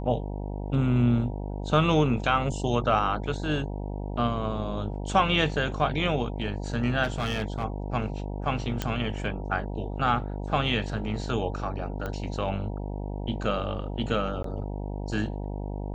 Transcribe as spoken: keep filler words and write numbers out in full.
哦，嗯，诚如你刚刚说的啊，就是呃，创业这一块，因为我也曾经在创业创创创新创业圈待过，那创业也曾经是我考量的其中一个一个职